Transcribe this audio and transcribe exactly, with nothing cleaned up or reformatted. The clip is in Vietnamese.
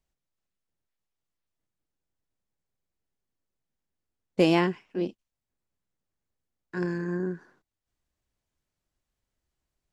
Thế à? Vì- À,